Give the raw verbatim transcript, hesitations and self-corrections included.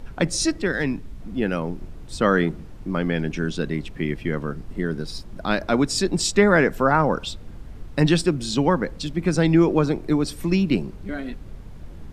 I'd sit there and, you know, sorry, my managers at H P, if you ever hear this, I, I would sit and stare at it for hours and just absorb it, just because I knew it wasn't, it was fleeting. Right.